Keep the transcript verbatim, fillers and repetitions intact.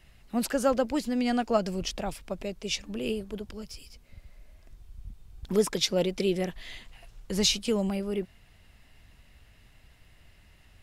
Он сказал, да пусть на меня накладывают штрафы по пять тысяч рублей, я их буду платить. Выскочила ретривер, защитила моего ребенка.